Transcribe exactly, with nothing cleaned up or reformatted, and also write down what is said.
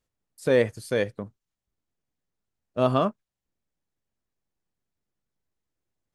Certo, certo. Aham.